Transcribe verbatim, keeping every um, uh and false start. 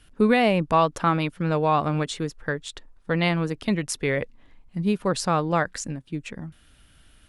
"Hooray!" bawled Tommy from the wall on which he was perched, for Nan was a kindred spirit, and he foresaw larks in the future.